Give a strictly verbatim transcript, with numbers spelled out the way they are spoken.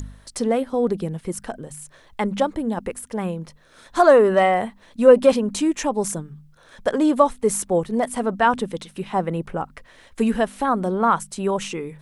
to lay hold again of his cutlass, and jumping up exclaimed, "Hullo there! You are getting too troublesome. But leave off this sport, and let's have a bout of it if you have any pluck, for you have found the last to your shoe."